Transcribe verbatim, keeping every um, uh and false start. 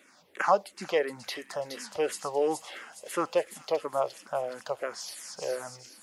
how did you get into tennis, first of all? So talk, talk about uh, talk us um,